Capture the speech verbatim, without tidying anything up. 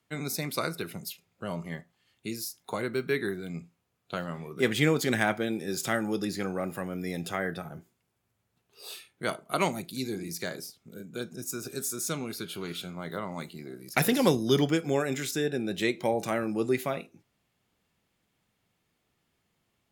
in the same size difference realm here. He's quite a bit bigger than Tyron Woodley. Yeah, but you know what's going to happen is Tyron Woodley's going to run from him the entire time. Yeah, I don't like either of these guys. It's a, it's a similar situation. Like, I don't like either of these guys. I think I'm a little bit more interested in the Jake Paul, Tyron Woodley fight.